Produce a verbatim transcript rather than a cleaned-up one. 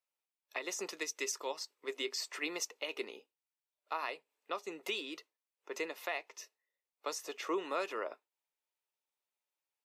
I listened to this discourse with the extremest agony. I, not in deed, but in effect, was the true murderer.